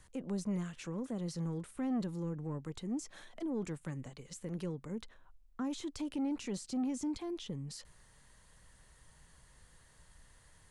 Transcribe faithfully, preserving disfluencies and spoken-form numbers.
It was natural that as an old friend of Lord Warburton's, an older friend, that is, than Gilbert, I should take an interest in his intentions.